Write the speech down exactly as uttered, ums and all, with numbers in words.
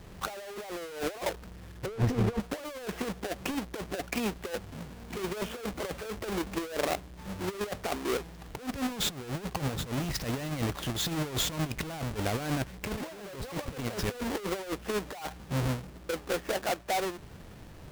cada una lo logró. Es decir, yo puedo decir poquito, poquito, que yo soy profeta en mi tierra, y ellas también. Cuéntanos su debut como solista ya en el exclusivo Sony Club de La Habana. ¿Qué recuerdas de esta experiencia? Yo empecé muy jovencita, uh-huh. empecé a cantar en